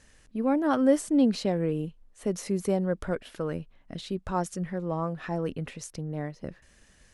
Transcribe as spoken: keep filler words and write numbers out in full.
"You are not listening, chérie," said Suzanne reproachfully, as she paused in her long, highly interesting narrative.